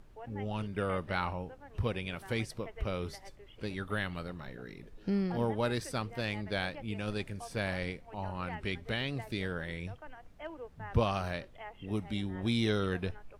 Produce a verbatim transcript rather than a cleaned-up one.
wonder about putting in a Facebook post that your grandmother might read? Mm. Or what is something that you know they can say on Big Bang Theory but would be weird